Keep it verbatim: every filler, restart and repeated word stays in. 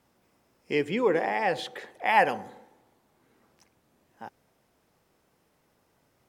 If you were to ask Adam,